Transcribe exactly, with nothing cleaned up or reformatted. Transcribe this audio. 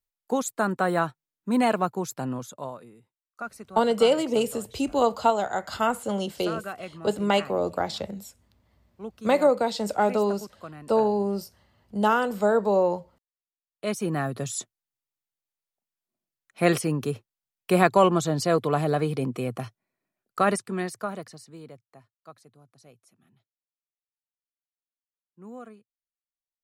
Kustantaja Minerva Kustannus Oy. On a daily basis, people of color are constantly faced with microaggressions. Microaggressions are those, those nonverbal... Esinäytös. Helsinki. Kehä kolmosen seutu lähellä Vihdintietä. kahdeskymmeneskahdeksas viidettä kaksituhattaseitsemän. Nuori